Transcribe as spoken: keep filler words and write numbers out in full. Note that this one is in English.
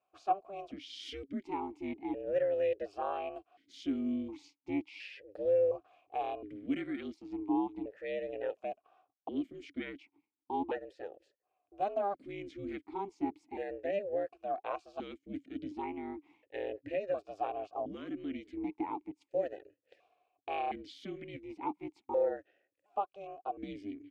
Some queens are super talented and literally design, sew, stitch, glue, and whatever else is involved in creating an outfit all from scratch, all by themselves. Then there are queens who have concepts and they work their asses off with a designer and pay those designers a lot of money to make the outfits for them. And so many of these outfits are fucking amazing.